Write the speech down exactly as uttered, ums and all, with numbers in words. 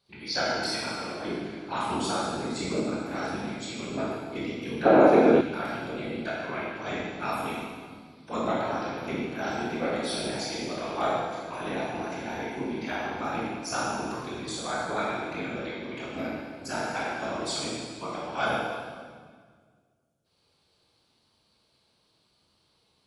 bisa bersih atau lain, आफ्नो सार्वजनिक जीवनमा राजनीतिक जीवनमा यदि एउटालाई पनि आर्थिक नियमितता प्रमाणित भए आफ्नै पदबाट मात्रै राजनीतिबाट सन्यास लिने बताउन उहाँले आफूमाथि लागेको मिथ्यारोपबारे सालको प्रतिनिधि सभाको आगामी तेह्र गतेको बैठकमा जानकारी गराउने समेत बताउनुभयो।